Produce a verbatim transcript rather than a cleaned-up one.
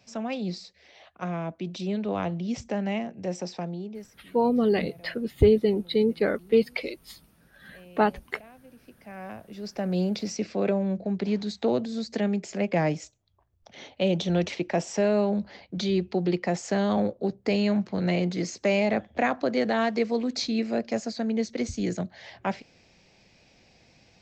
relação a isso, ah, pedindo a lista, né, dessas famílias que Formulate tiveram two-season ginger biscuits, but para verificar justamente se foram cumpridos todos os trâmites legais. É, de notificação, de publicação, o tempo, né, de espera, para poder dar a devolutiva que essas famílias precisam. Afi-